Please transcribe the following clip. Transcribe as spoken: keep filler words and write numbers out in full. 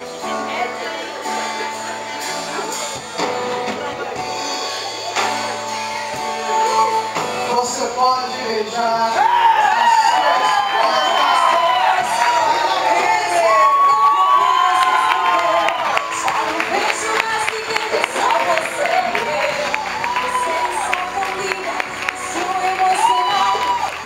Você pode beijar.